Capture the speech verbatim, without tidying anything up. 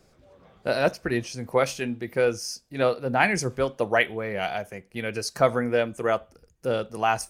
That's a pretty interesting question because, you know, the Niners are built the right way, I think, you know, just covering them throughout the, the last